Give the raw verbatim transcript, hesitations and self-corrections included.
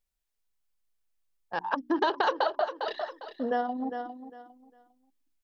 Ah, no,